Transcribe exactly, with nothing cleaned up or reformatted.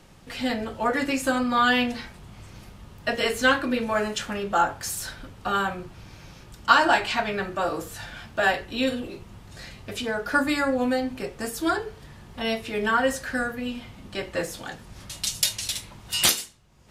You can order these online. It's not going to be more than twenty bucks. Um, I like having them both, but you, if you're a curvier woman, get this one, and if you're not as curvy, get this one.